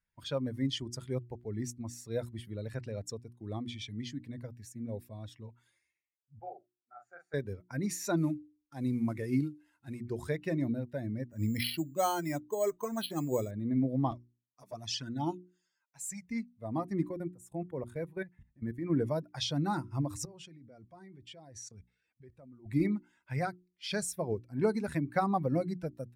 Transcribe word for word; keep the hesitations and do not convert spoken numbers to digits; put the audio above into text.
עכשיו מבין שהוא צריך להיות פופוליסט מסריח בשביל ללכת לרצות את כולם, בשביל שמישהו יקנה כרטיסים להופעה שלו. בואו, נעשה סדר. אני סנו, אני מגעיל, אני דוחה כי אני אומר את האמת, אני משוגע, אני הכל, כל מה שאמרו עליי, אני ממורמר. אבל השנה עשיתי, ואמרתי מקודם את הסכום פה לחבר'ה, הם הבינו לבד, השנה, המחזור שלי ב-אלפיים תשע עשרה, בתמלוגים, היה שש ספרות. אני לא אגיד לכם כמה, אבל לא אגיד את